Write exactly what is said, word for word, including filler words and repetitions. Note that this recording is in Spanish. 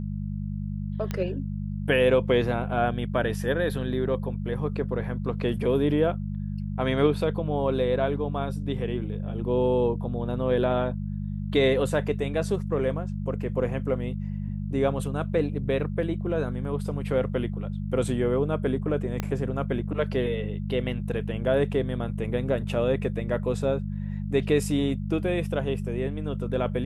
Ok. Pero pues a, a mi parecer es un libro complejo que, por ejemplo, que yo diría, a mí me gusta como leer algo más digerible, algo como una novela que, o sea, que tenga sus problemas, porque, por ejemplo, a mí, digamos, una pel- ver películas, a mí me gusta mucho ver películas, pero si yo veo una película, tiene que ser una película que, que me entretenga, de que me mantenga enganchado, de que tenga cosas, de que si tú te distrajiste diez minutos de la película,